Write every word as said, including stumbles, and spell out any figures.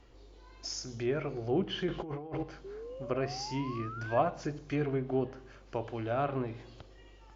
Сбер, лучший курорт в России, двадцать первый год, популярный.